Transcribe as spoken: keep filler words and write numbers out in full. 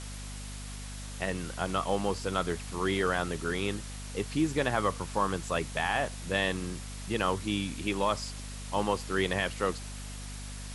and an, almost another three around the green. If he's going to have a performance like that, then, you know, he, he lost almost three and a half strokes